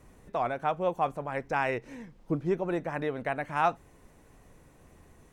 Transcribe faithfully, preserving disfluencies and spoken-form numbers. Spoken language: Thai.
ต่อนะครับเพื่อความสบายใจคุณพี่ก็บริการดีเหมือนกันนะครับ